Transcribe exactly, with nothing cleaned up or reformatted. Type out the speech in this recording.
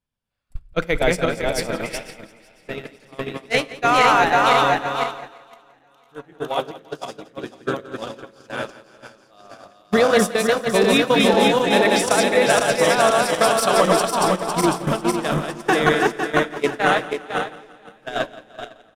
Okay, guys, guys, guys, guys, guys. Thank God. For people watching this, realistic, believable, and excited from someone who's talking to you.